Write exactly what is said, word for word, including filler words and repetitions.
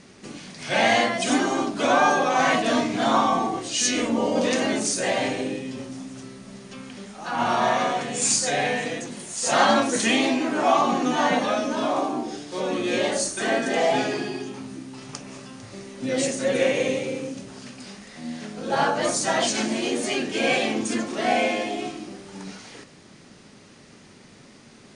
Had to go, I don't know, she wouldn't say. I said something wrong, I don't know, for yesterday. Yesterday, love was such an easy game to play.